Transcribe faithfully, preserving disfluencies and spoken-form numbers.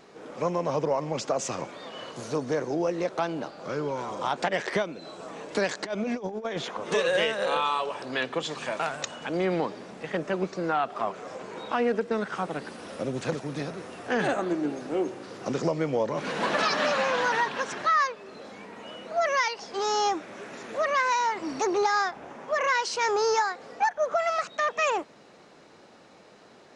رانا نهضروا على الماتش تاع السهره. الزبير هو اللي قالنا. ايوا على طريق كامل، طريق كامل وهو يشكر. اه واحد ما ينكرش الخير. آه. عمي ميمون يا اخي انت قلت لنا بقاو. اه هي درت لك خاطرك. انا قلتها لك ولدي هذا؟ اه عمي ميمون عندك لا ميموار. وراه القسقال، وراه الحليب، وراه الدقله، وراه الشاميه، راكم كلهم محطوطين.